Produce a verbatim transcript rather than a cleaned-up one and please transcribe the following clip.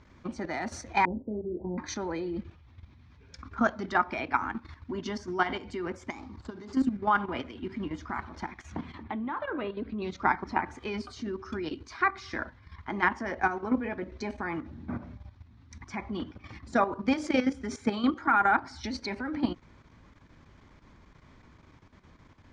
into this after we actually put the duck egg on. We just let it do its thing. So this is one way that you can use Crackle Tex. Another way you can use Crackle Tex is to create texture, and that's a, a little bit of a different technique. So this is the same products, just different paint.